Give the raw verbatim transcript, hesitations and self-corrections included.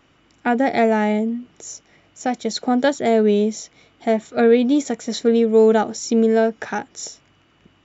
other airlines such as Qantas airways have already successfully rolled out similar cards